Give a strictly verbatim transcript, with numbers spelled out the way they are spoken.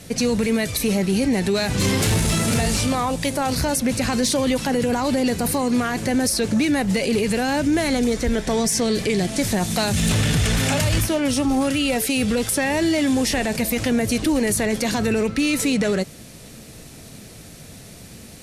أبرمت في هذه الندوة. مجمع القطاع الخاص باتحاد الشغل يقرر العودة إلى التفاوض مع التمسك بمبدأ الإضراب ما لم يتم التوصل إلى اتفاق. رئيس الجمهورية في بروكسل للمشاركة في قمة تونس الاتحاد الأوروبي في دورة